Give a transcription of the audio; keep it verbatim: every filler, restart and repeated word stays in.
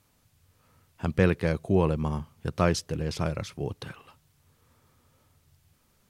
Hän pelkää kuolemaa ja taistelee sairasvuoteella.